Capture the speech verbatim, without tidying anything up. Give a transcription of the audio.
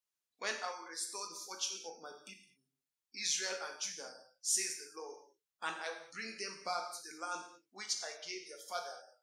when I will restore the fortune of my people, Israel and Judah, says the Lord, and I will bring them back to the land which I gave their father